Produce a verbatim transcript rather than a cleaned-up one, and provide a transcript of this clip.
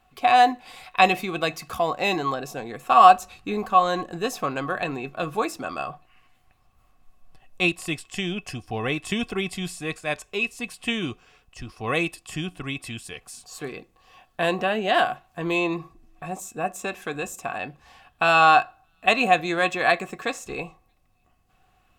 can. And if you would like to call in and let us know your thoughts, you can call in this phone number and leave a voice memo. eight six two, two four eight, two three two six. That's eight six two, two four eight, two three two six. Sweet. And uh, yeah, I mean, that's that's it for this time. Uh, Eddie, have you read your Agatha Christie?